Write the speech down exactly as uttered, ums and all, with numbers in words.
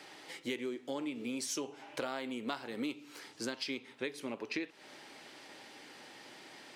jer joj oni nisu trajni mahremi. Znači, rekli smo na početku,